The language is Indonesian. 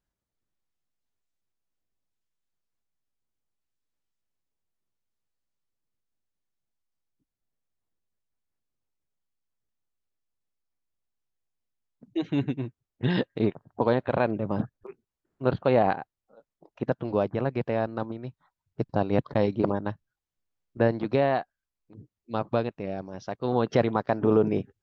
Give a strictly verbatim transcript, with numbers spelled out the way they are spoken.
Ih, pokoknya keren deh mas. Menurutku ya kita tunggu aja lah G T A enam ini. Kita lihat kayak gimana. Dan juga maaf banget ya mas, aku mau cari makan dulu nih.